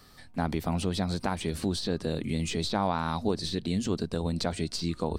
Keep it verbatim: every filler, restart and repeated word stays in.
那比方说像是大学附设的语言学校啊，或者是连锁的德文教学机构，